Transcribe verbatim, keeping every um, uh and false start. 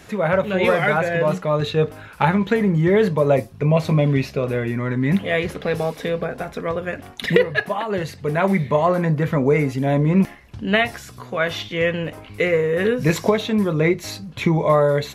I had a full no, ride basketball good. scholarship. I haven't played in years, but like the muscle memory's still there, you know what I mean? Yeah, I used to play ball too, but that's irrelevant. We were ballers, but now we balling in different ways, you know what I mean? Next question is... This question relates to our